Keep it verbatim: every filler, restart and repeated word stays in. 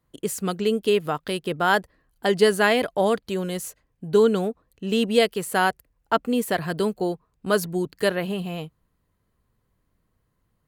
Smuggling کے واقعے کے بعد الجزائر اور تیونس دونوں لیبیا کے ساتھ اپنی سرحدوں کو مضبوط کر رہے ہیں۔